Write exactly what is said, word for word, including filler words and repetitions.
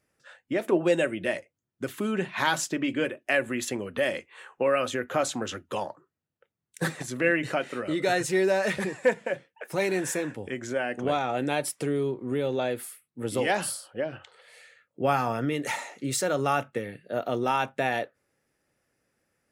You have to win every day. The food has to be good every single day, or else your customers are gone. It's very cutthroat. You guys hear that? Plain and simple. Exactly. Wow. And that's through real life results. Yeah. Yeah. Wow. I mean, you said a lot there, a, a lot that